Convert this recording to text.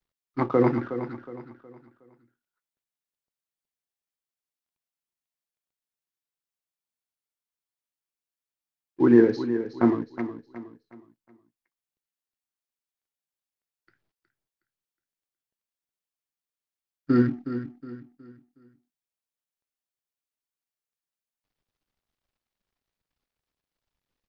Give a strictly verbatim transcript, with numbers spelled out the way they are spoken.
مكرونة مكرونة مكرونة مكرونة مكرونة. قول يا باشا قول يا باشا. سامع سامع سامع سامع. مم، مم، مم، مم، مم.